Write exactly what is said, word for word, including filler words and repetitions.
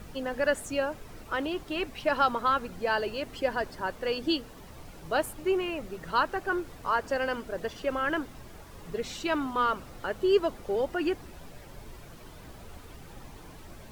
नगरस्य अनेकेभ्यः महाविद्यालयेभ्यः छात्रैः बस् दिने विघातकम् आचरणं प्रदर्श्यमाणं दृश्यं माम् अतीव कोपयत्।